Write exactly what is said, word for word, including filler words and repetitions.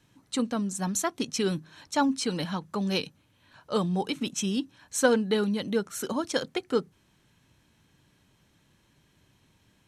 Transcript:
Trung tâm Giám sát thị trường trong trường đại học công nghệ. Ở mỗi vị trí, Sơn đều nhận được sự hỗ trợ tích cực.